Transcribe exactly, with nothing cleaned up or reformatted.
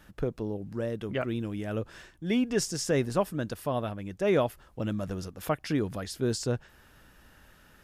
purple or red or yep. green or yellow. Needless to say, this often meant a father having a day off when a mother was at the factory or vice versa.